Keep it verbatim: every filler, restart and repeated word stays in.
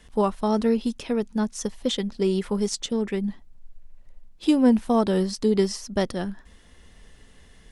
For a father he careth not sufficiently for his children. Human fathers do this better.